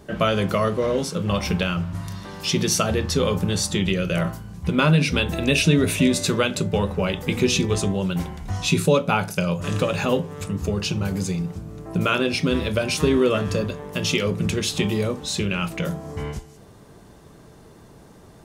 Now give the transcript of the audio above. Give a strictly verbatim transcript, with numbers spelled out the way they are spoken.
by the Gargoyles of Notre Dame. She decided to open a studio there. The management initially refused to rent to Bourke-White because she was a woman. She fought back though and got help from Fortune magazine. The management eventually relented and she opened her studio soon after.